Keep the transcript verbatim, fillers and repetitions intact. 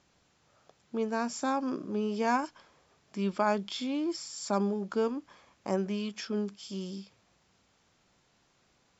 Manasseh Meyer, Devagi Sanmugam and Lee Choon Kee